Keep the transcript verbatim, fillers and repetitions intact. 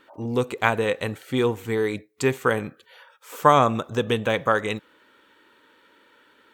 look at it and feel very different from The Midnight Bargain.